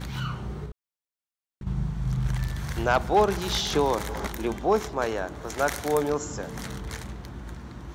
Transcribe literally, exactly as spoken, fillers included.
Набор еще. Любовь моя, познакомился.